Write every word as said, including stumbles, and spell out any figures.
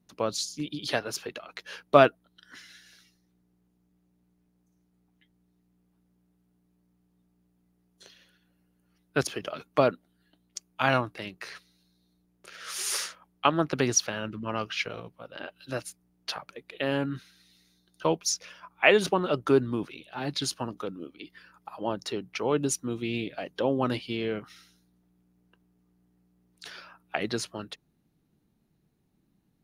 but yeah, let's play Doc. But let's play Doc. But I don't think I'm not the biggest fan of the Monarch show, but that's the topic. And hopes. I just want a good movie. I just want a good movie. I want to enjoy this movie. I don't want to hear. I just want to